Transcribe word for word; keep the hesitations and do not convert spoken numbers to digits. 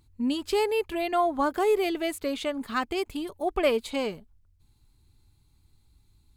નીચેની ટ્રેનો Waghai railway station ખાતેથી ઉપડે છે.